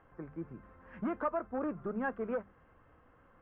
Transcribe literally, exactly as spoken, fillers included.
की थी। ये खबर पूरी दुनिया के लिए